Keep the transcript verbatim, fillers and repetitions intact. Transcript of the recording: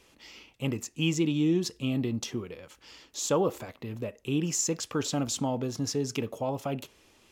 And it's easy to use and intuitive. So effective that eighty-six percent of small businesses get a qualified